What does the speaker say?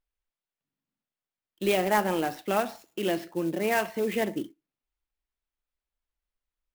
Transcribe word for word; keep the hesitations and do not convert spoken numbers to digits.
Li agraden les flors i les conrea al seu jardí.